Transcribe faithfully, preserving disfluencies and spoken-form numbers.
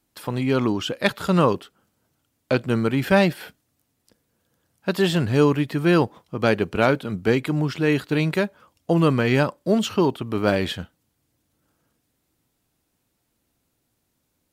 van de jaloerse echtgenoot uit nummer vijf. Het is een heel ritueel waarbij de bruid een beker moest leegdrinken om daarmee haar onschuld te bewijzen.